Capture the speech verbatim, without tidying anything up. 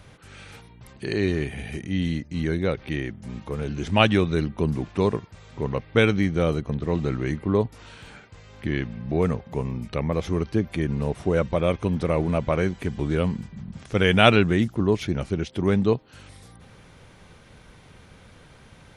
Eh, y, y oiga, que con el desmayo del conductor, con la pérdida de control del vehículo, que bueno, con tan mala suerte que no fue a parar contra una pared que pudieran frenar el vehículo sin hacer estruendo.